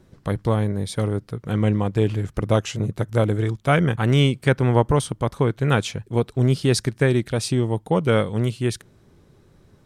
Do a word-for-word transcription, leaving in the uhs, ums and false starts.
пайплайны, сервят эм эл-модели в продакшене и так далее в реал-тайме, они к этому вопросу подходят иначе. Вот у них есть критерии красивого кода, у них есть